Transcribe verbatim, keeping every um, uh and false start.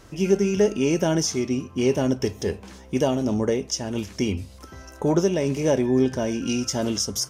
ലൈംഗികതയിൽ ഏതാണ് ശരി, ഏതാണ് തെറ്റ്, ഇതാണ് നമ്മുടെ ചാനൽ തീം. കൂടുതൽ ലൈംഗിക അറിവുകൾക്കായി ഈ ചാനൽ സബ്സ്ക്രൈബ്